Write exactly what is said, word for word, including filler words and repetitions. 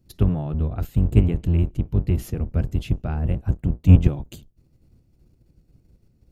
in questo modo affinché gli atleti potessero partecipare a tutti i giochi.